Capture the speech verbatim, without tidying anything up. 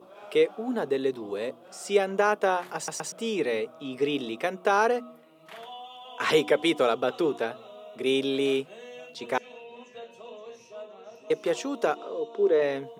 che una delle due sia andata a sentire i grilli cantare. Hai capito la battuta? Grilli, ci ca... Ti è piaciuta oppure